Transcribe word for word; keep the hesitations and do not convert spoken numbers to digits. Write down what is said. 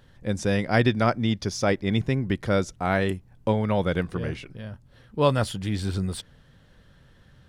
and saying, I did not need to cite anything because I own all that information. Yeah. yeah. Well, and that's what Jesus in the